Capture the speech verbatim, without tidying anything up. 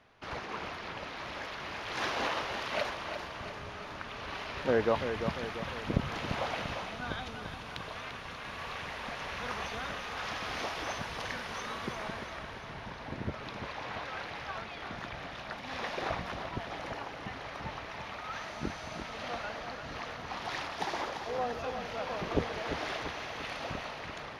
There you go. There you go. There you go. There you go.